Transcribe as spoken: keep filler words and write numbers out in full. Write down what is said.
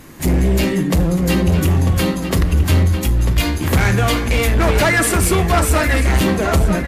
If I don't end, no, can you say Supersonic?